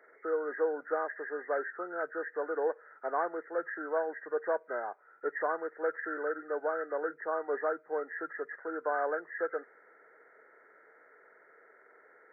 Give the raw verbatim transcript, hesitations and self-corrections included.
Still, as old Justice as they swing out just a little, and I'm with Lexi rolls to the top now. It's I'm with Lexi leading the way, and the lead time was eight point six. It's clear by a length. Second